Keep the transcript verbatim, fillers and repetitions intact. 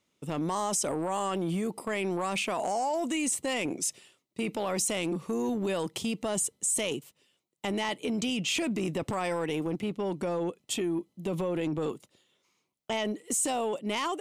with Hamas, Iran, Ukraine, Russia, all these things, people are saying, who will keep us safe? And that indeed should be the priority when people go to the voting booth. And so now